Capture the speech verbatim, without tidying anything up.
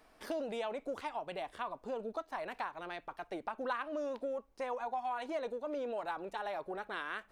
ครึ่งเดียวนี่กูแค่ออกไปแดกข้าวกับเพื่อนกูก็ใส่หน้ากากอนามัยปกติปะกูล้างมือกูเจลแอลกอฮอล์อะไรเหี้ยอะไรกูก็มีหมดอ่ะมึงจะอะไรกับกูนักหนา